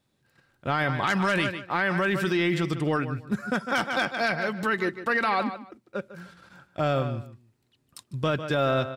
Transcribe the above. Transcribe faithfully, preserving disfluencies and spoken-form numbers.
And I am, I'm ready. ready. I am ready for the age of the Dwarden. bring it, bring it on. um, but uh,